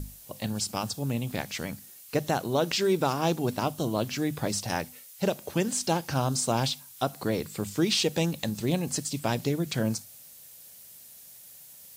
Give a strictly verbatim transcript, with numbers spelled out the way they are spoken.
and responsible manufacturing. Get that luxury vibe without the luxury price tag. Hit up quince.com slash upgrade for free shipping and three sixty-five day returns.